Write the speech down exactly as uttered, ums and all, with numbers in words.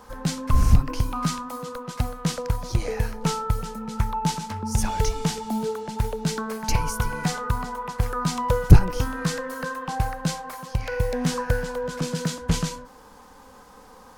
Funky. Yeah. Salty. Tasty. Punky. Yeah.